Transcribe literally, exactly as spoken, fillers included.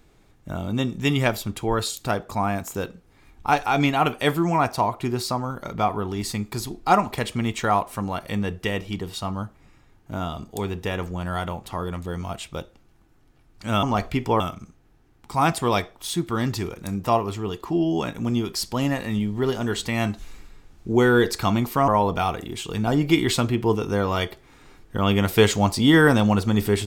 Uh, and then, then you have some tourist type clients that, I, I mean, out of everyone I talked to this summer about releasing, because I don't catch many trout from like in the dead heat of summer um, or the dead of winter. I don't target them very much, but um, like people are, um, clients were like super into it and thought it was really cool. And when you explain it and you really understand where it's coming from, they're all about it usually. Now you get your some people that they're like, they're only going to fish once a year and they want as many fish